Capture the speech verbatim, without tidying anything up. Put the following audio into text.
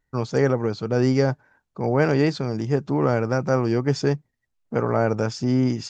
no sé, que la profesora diga, como bueno, Jason, elige tú, la verdad, tal, o yo qué sé, pero la verdad sí,